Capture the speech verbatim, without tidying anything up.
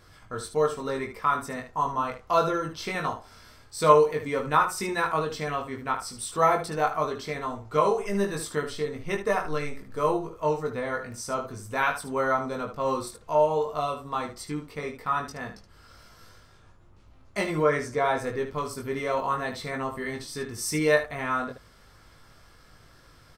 or sports related content on my other channel. So if you have not seen that other channel, if you've not subscribed to that other channel, go in the description, hit that link, go over there and sub, because that's where I'm going to post all of my two K content. Anyways, guys, I did post a video on that channel if you're interested to see it. And